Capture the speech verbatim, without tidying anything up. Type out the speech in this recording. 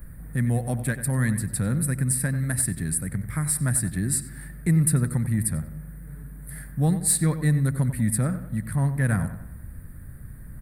In more object-oriented terms, they can send messages, they can pass messages into the computer. Once you're in the computer, you can't get out.